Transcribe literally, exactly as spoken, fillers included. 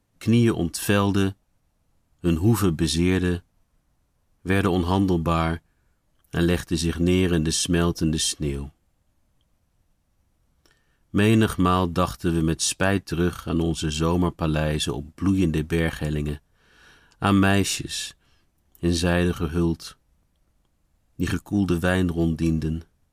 knieën ontvelde, hun hoeven bezeerde, werden onhandelbaar en legden zich neer in de smeltende sneeuw. Menigmaal dachten we met spijt terug aan onze zomerpaleizen op bloeiende berghellingen, aan meisjes in zijde gehuld, die gekoelde wijn ronddienden,